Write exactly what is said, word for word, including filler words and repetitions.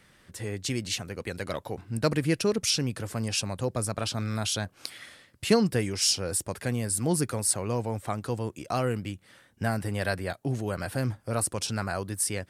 dziewięćdziesiątego piątego roku. Dobry wieczór, przy mikrofonie Szymon Tołpa. Zapraszam na nasze piąte już spotkanie z muzyką soulową, funkową i R and B na antenie radia U W M F M. Rozpoczynamy audycję